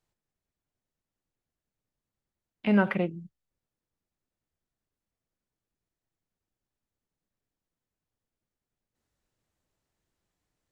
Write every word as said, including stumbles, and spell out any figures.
Eu não acredito.